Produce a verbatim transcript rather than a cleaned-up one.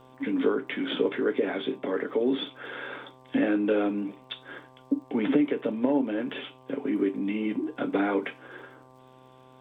convert to sulfuric acid particles. And um, we think at the moment that we would need about